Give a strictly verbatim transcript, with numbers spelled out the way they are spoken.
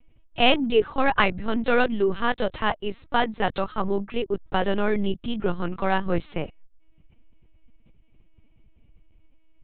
এক দেশৰ আভ্যন্তৰত লোহা তথা ইস্পাতজাত সামগ্ৰী উৎপাদনৰ নীতি গ্ৰহণ কৰা হৈছে।